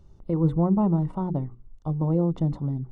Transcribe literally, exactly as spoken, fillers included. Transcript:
It was worn by my father, a loyal gentleman,